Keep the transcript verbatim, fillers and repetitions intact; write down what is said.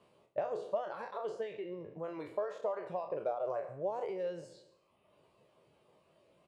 That was fun. I, I was thinking when we first started talking about it, like, what is,